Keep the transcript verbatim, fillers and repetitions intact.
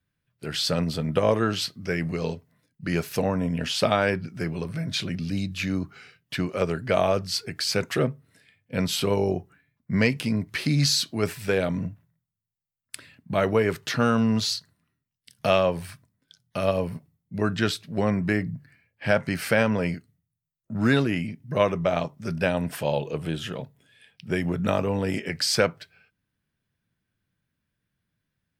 Their sons and daughters, they will be a thorn in your side. They will eventually lead you to other gods, et cetera. And so making peace with them by way of terms of, of we're just one big happy family really brought about the downfall of Israel. They would not only accept